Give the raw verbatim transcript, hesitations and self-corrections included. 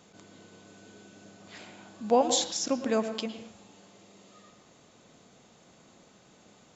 бомж с рублевки